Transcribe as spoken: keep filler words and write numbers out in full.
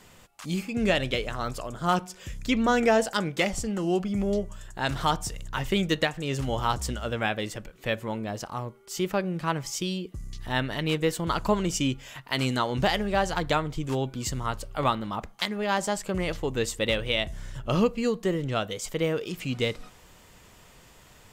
you can kind of get your hands on hats. Keep in mind, guys, I'm guessing there will be more um hats. I think there definitely is more hats than other rares further on, guys. I'll see if I can kind of see um any of this one. I can't really see any in that one, but anyway, guys, I guarantee there will be some hats around the map. Anyway, guys, that's coming here for this video here. I hope you all did enjoy this video. If you did,